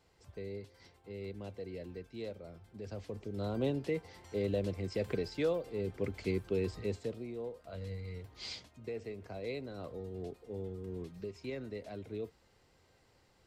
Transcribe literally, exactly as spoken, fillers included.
este eh, material de tierra. Desafortunadamente eh, la emergencia creció eh, porque pues este río eh, desencadena o, o desciende al río